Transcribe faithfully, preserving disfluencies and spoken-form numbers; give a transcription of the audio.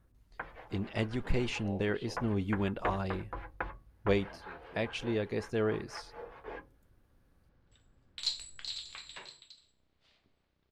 In education there is no you and I. Wait, actually I guess there is.